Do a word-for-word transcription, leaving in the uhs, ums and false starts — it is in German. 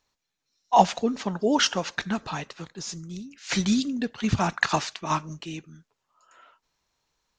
Aufgrund von Rohstoffknappheit wird es nie fliegende Privatkraftwagen geben.